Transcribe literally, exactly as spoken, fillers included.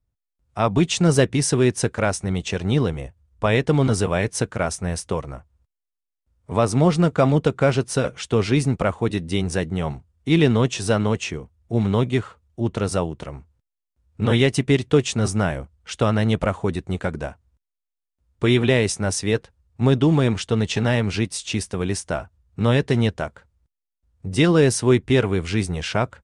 Обычно записывается красными чернилами, поэтому называется красная сторна. Возможно, кому-то кажется, что жизнь проходит день за днем, или ночь за ночью, у многих утро за утром. Но я теперь точно знаю, что она не проходит никогда. Появляясь на свет, мы думаем, что начинаем жить с чистого листа, но это не так. Делая свой первый в жизни шаг,